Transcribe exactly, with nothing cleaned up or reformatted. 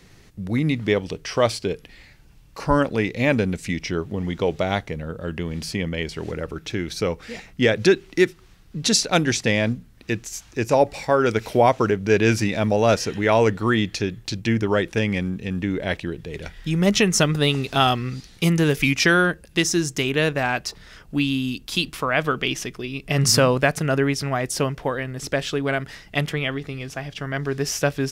We need to be able to trust it currently and in the future when we go back and are, are doing C M As or whatever too. So yeah, yeah d- if just understand it's it's all part of the cooperative that is the M L S, that we all agree to to do the right thing and, and do accurate data. You mentioned something um, into the future. This is data that we keep forever, basically. And mm-hmm. so that's another reason why it's so important, especially when I'm entering everything, is I have to remember this stuff is